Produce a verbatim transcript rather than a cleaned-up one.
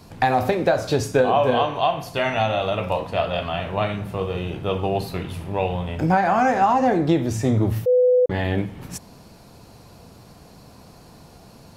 And I think that's just the... I'm, the I'm, I'm staring at a letterbox out there, mate, waiting for the, the lawsuits rolling in. Mate, I don't, I don't give a single f***, man.